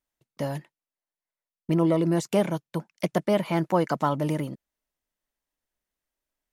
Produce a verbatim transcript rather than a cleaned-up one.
tyttöön. Minulle oli myös kerrottu, että perheen poika palveli rintamalla.